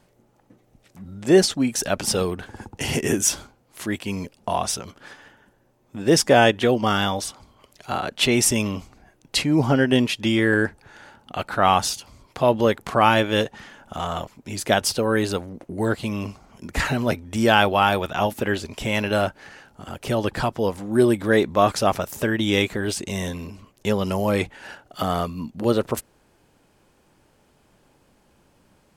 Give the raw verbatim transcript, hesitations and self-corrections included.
This week's episode is freaking awesome. This guy, Joe Miles, uh, chasing two hundred inch deer across public, private. Uh, he's got stories of working kind of like D I Y with outfitters in Canada. Uh, killed a couple of really great bucks off of thirty acres in Illinois. Um, was a prof-